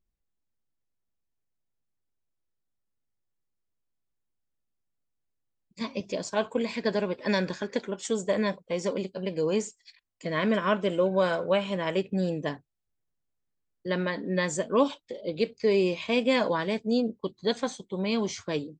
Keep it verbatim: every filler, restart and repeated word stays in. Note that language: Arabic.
لا انت اسعار كل حاجه ضربت. انا دخلت كلاب شوز ده، انا كنت عايزه اقول لك قبل الجواز كان عامل عرض اللي هو واحد عليه اتنين ده. لما نزل رحت جبت حاجه وعليها اتنين كنت دافعه ستمية وشويه.